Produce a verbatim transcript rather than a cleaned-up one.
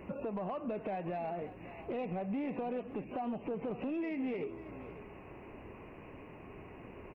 तो बहुत बचा जाए। एक हदीस और एक किस्सा मुख्तसर सुन लीजिए।